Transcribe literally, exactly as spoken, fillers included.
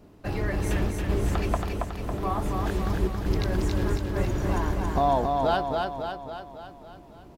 Oh, that, that, that, that, that, that.